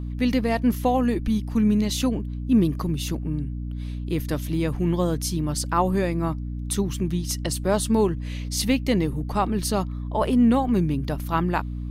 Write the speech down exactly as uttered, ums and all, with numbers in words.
vil det være den foreløbige kulmination i Minkkommissionen. Efter flere hundrede timers afhøringer, tusindvis af spørgsmål, svigtende hukommelser og enorme mængder fremlagt